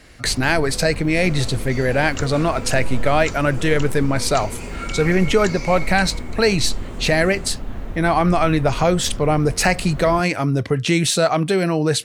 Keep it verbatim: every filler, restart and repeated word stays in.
now. It's taken me ages to figure it out because I'm not a techie guy and I do everything myself. So if you've enjoyed the podcast, please share it. You know, I'm not only the host, but I'm the techie guy. I'm the producer. I'm doing all this